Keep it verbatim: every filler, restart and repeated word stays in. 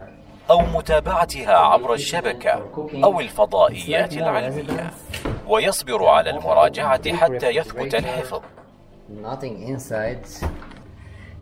أو متابعتها عبر الشبكة أو الفضائيات العلمية، ويصبر على المراجعة حتى يثبت الحفظ.